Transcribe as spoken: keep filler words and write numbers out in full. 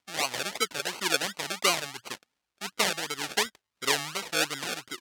நான் வருஷ கடைசியில தான் படிக்க ஆரம்பிச்சேன். இப்ப அதோட ரிசல்ட் ரொம்ப சோகமா இருக்கு.